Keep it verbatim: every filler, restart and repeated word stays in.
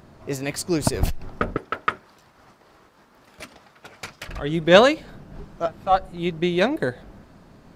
is an exclusive. Are you Billy? I thought you'd be younger.